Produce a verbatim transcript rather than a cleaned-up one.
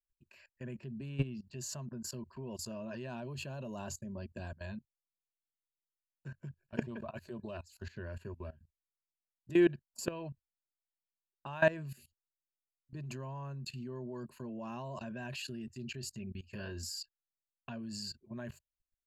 and it could be just something so cool. So uh, yeah, I wish I had a last name like that, man. I feel I feel blessed for sure. I feel blessed, dude. So I've been drawn to your work for a while. I've actually, it's interesting because I was when I